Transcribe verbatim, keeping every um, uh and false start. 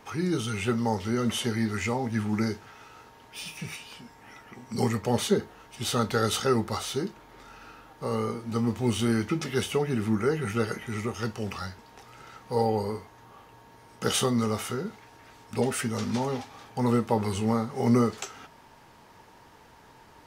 prise, j'ai demandé à une série de gens qui voulaient, dont je pensais qu'ils s'intéresseraient au passé, euh, de me poser toutes les questions qu'ils voulaient, que je, les, que je leur répondrais. Or, euh, personne ne l'a fait, donc finalement, on n'avait pas besoin, on ne...